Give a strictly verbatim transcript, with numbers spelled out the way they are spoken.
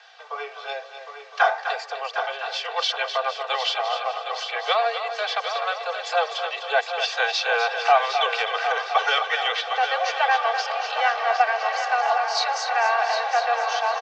Powiem, że tak, tak, jestem, można powiedzieć, uczniem pana Tadeusza Lewandowskiego i też absolwentem liceum, czyli w jakimś sensie prawnukiem pana Eugeniusza. Tadeusz Baranowski i Joanna Baranowska, siostra Tadeusza.